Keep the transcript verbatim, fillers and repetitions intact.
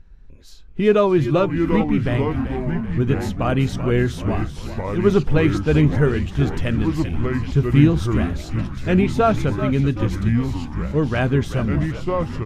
He had always loved Creepy Bang, with its spotty square swamps. It was a place that encouraged his tendency to feel stressed, and he saw something in the distance, or rather someone.